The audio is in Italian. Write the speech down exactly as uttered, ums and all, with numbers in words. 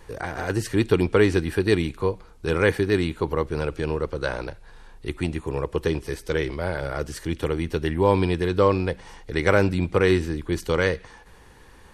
ha descritto l'impresa di Federico, del re Federico, proprio nella pianura padana, e quindi con una potenza estrema ha descritto la vita degli uomini e delle donne e le grandi imprese di questo re.